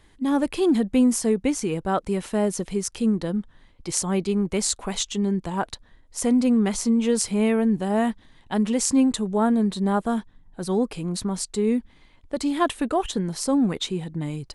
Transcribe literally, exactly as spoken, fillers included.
Now the king had been so busy about the affairs of his kingdom, deciding this question and that, sending messengers here and there, and listening to one and another, as all kings must do, that he had forgotten the song which he had made.